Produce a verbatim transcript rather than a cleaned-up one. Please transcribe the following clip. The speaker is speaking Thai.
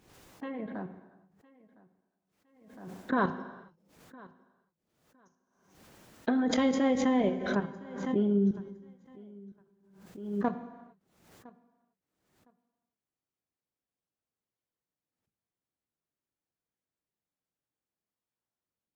ใช่ค่ะค่ะเออใช่ใช่ใช่ค่ะอืมค่ะ